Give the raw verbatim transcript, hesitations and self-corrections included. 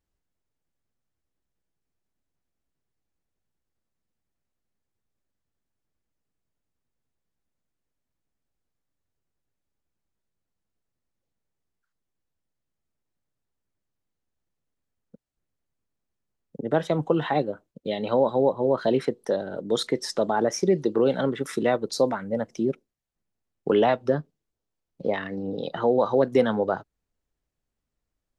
اللي بيعرف يعمل كل حاجة، يعني هو هو هو خليفة آه، بوسكيتس. طب على سيرة دي بروين، أنا بشوف في لاعب اتصاب عندنا كتير، واللاعب ده يعني هو هو الدينامو بقى.